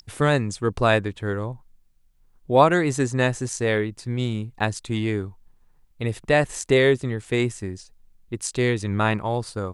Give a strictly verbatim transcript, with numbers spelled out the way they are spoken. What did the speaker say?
"Friends," replied the turtle, "water is as necessary to me as to you, and if death stares in your faces, it stares in mine also."